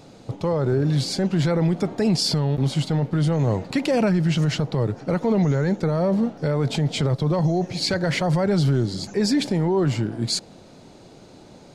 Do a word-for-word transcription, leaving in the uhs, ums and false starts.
Ele sempre gera muita tensão no sistema prisional. O que, que era a revista vexatória? Era quando a mulher entrava, ela tinha que tirar toda a roupa e se agachar várias vezes. Existem hoje